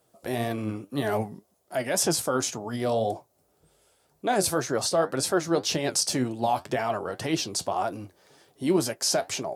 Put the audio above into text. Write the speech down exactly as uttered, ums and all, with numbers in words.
in, you know, I guess his first real, not his first real start, but his first real chance to lock down a rotation spot. And he was exceptional.